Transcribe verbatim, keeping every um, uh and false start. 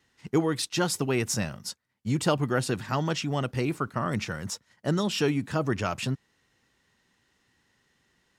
It works just the way it sounds. You tell Progressive how much you want to pay for car insurance, and they'll show you coverage options.